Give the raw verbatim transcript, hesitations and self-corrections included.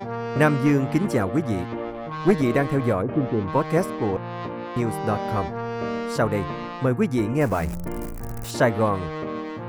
Nam Dương kính chào quý vị. Quý vị đang theo dõi chương trình podcast của news chấm com. Sau đây, mời quý vị nghe bài Sài Gòn,